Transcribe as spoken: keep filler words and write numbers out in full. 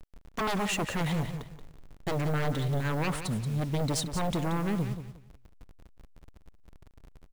The mother shook her head, and reminded him how often he had been disappointed already.